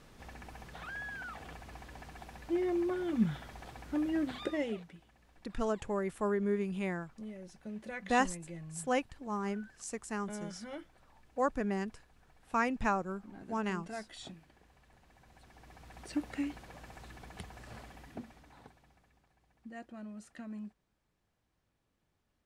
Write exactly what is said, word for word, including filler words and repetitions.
Yeah, Mama, I'm your baby. Depilatory for removing hair. Yes, contraction Best again. Slaked lime, six ounces. Uh-huh. Orpiment, fine powder, Another one contraction. ounce. It's okay. That one was coming